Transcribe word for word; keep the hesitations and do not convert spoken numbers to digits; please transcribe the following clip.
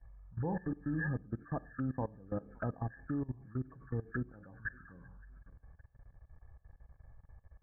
Both victims had been cut free from the wreck and are still recuperating at the hospital.